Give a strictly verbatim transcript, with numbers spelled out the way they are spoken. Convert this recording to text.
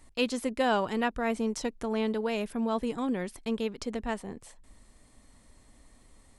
Ages ago, an uprising took the land away from wealthy owners and gave it to the peasants.